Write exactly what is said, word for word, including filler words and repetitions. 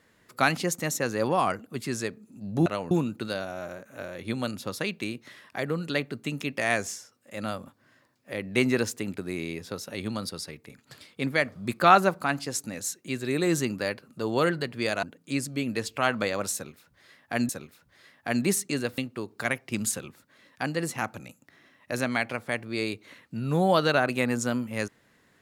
consciousness has evolved, which is a boon to the uh, human society, I don't like to think it as, you know, a dangerous thing to the society, human society. In fact, because of consciousness, is realizing that the world that we are in is being destroyed by ourselves and self, and this is a thing to correct himself, and that is happening. As a matter of fact, we no other organism has